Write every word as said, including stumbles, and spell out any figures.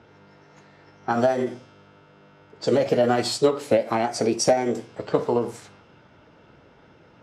And then to make it a nice snug fit, I actually turned a couple of